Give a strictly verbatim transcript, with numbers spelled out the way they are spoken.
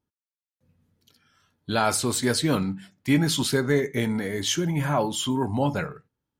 La asociación tiene su sede en Schweighouse-sur-Moder.